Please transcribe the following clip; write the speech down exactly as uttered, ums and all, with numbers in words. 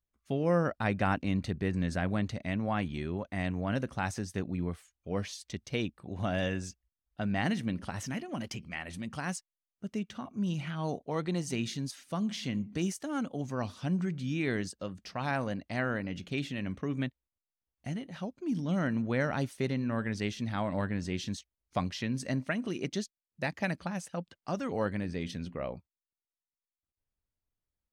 before I got into business, I went to N Y U, and one of the classes that we were forced to take was a management class. And I didn't want to take management class, but they taught me how organizations function based on over a hundred years of trial and error and education and improvement. And it helped me learn where I fit in an organization, how an organization functions. And frankly, it just, that kind of class helped other organizations grow.